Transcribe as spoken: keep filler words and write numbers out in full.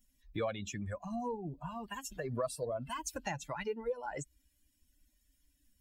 the audience, you can go, oh, oh, that's what they rustle around. That's what that's for. I didn't realize.